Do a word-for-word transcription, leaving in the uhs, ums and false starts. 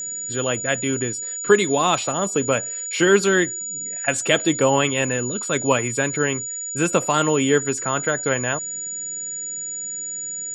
You're like, that dude is pretty washed, honestly. But Scherzer has kept it going, and it looks like what he's entering. Is this the final year of his contract right now?